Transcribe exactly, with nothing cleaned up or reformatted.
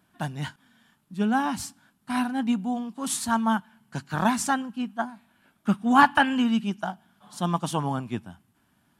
ya. Jelas, karena dibungkus sama kekerasan kita, kekuatan diri kita, sama kesombongan kita.